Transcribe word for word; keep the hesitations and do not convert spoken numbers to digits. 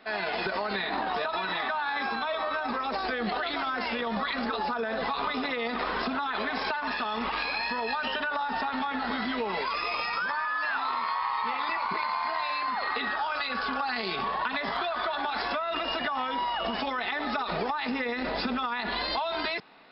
They're on it. They're Some on of you it. guys may remember us doing pretty nicely on Britain's Got Talent, but we're here tonight with Samsung for a once-in-a-lifetime moment with you all. Right now, the Olympic flame is on its way, and it's not got much further to go before it ends up right here tonight